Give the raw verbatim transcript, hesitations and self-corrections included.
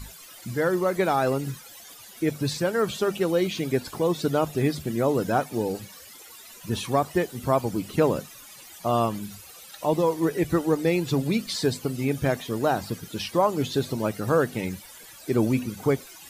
very rugged island. If the center of circulation gets close enough to Hispaniola, that will disrupt it and probably kill it. Um, although if it remains a weak system, the impacts are less. If it's a stronger system like a hurricane, it'll weaken quick